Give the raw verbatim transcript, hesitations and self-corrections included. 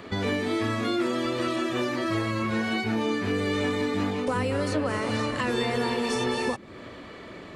While you was away, I realized